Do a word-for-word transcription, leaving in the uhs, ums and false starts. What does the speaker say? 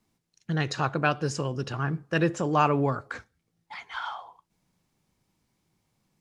and I talk about this all the time, that it's a lot of work. I know.